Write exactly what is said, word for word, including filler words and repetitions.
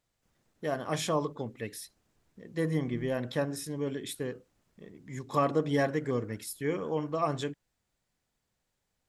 Yani aşağılık kompleksi. E, Dediğim gibi yani kendisini böyle işte e, yukarıda bir yerde görmek istiyor. Onu da ancak